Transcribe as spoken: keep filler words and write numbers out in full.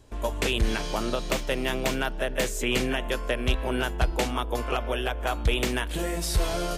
Opina, cuando todos tenían una Teresina, yo tenía una Tacoma con clavo en la cabina. Reza